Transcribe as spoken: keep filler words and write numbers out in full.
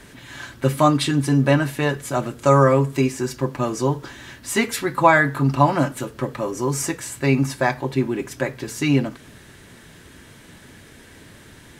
The functions and benefits of a thorough thesis proposal. Six required components of proposals. Six things faculty would expect to see in a